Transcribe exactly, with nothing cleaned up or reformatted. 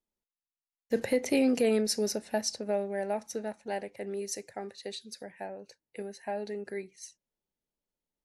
The Pythian Games was a festival where lots of athletic and music competitions were held. It was held in Greece.